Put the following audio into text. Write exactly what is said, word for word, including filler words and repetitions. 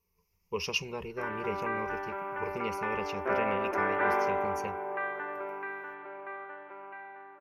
Osasungarri da nire jan neurritik burdinez aberatsak diren elikagai guztiak kentzea.